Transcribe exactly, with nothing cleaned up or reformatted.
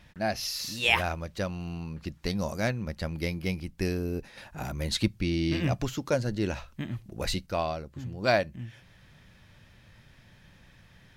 Nas. Yeah. Lah, macam kita tengok kan, macam geng-geng kita uh, main skipping, mm-mm. apa sukan sajalah. Mm-mm. Basikal, apa mm. semua kan. Mm.